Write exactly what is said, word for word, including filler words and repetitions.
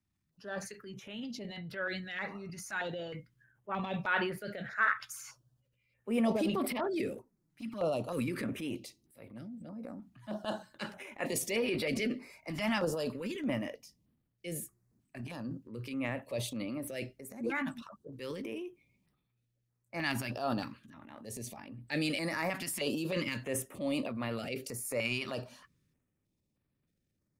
drastically change? And then during that, you decided, wow, my body is looking hot. Well, you know, people tell you, people are like, oh, you compete. It's like, no, no, I don't. At the stage, I didn't. And then I was like, wait a minute. Is, again, looking at questioning, it's like, is that yeah. even a possibility? And I was like, oh, no, no, no, this is fine. I mean, and I have to say, even at this point of my life, to say, like,